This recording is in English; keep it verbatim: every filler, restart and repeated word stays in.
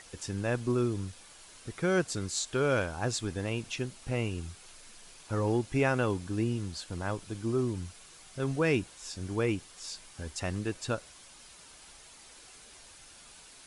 but in their bloom the curtains stir as with an ancient pain. Her old piano gleams from out the gloom, and waits and waits her tender touch.